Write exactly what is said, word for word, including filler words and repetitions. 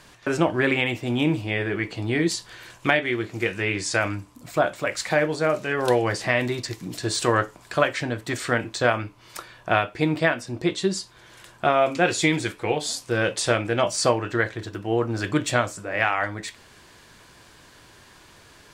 There's not really anything in here that we can use. Maybe we can get these um, flat flex cables out. They're always handy to, to store a collection of different um, uh, pin counts and pitches. Um, that assumes, of course, that um, they're not soldered directly to the board, and there's a good chance that they are, in which